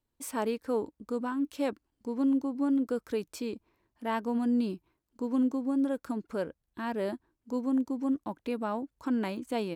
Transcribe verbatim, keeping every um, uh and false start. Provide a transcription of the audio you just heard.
सारिखौ गोबां खेब गुबुन गुबुन गोख्रैथि रागमनि गुबुन गुबुन रोखोमफोर आरो गुबुन गुबुन अक्टेवआव खननाय जायो।